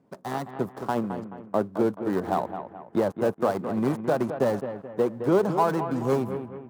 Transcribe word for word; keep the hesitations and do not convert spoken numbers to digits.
acts of kindness are good for your health. Yes, that's right. A new study says that good-hearted behavior